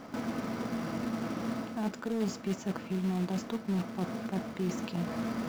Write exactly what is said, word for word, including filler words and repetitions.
открой список фильмов доступных по подписке